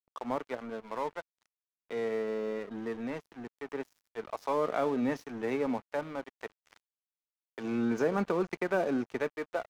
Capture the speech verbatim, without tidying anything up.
كمرجع من المراجع آه، للناس اللي بتدرس في الآثار أو الناس اللي هي مهتمة بالتاريخ. ال- زي ما انت قلت كده الكتاب بيبدأ